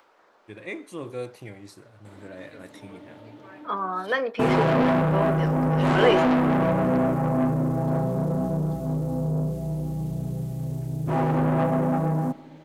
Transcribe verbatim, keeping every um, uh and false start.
觉得哎这首歌挺有意思的，那我就来来听一下。哦，那你平时听什么歌比较多？什么类型？